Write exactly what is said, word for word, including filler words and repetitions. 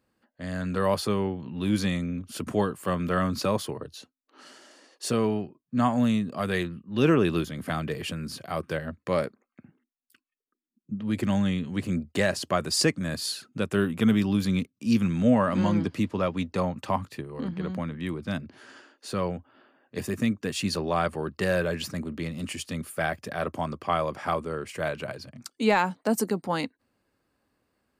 and they're also losing support from their own sellswords. So not only are they literally losing foundations out there, but we can only we can guess by the sickness that they're going to be losing it even more among mm. the people that we don't talk to or mm-hmm. get a point of view within. So if they think that she's alive or dead, I just think would be an interesting fact to add upon the pile of how they're strategizing. Yeah, that's a good point.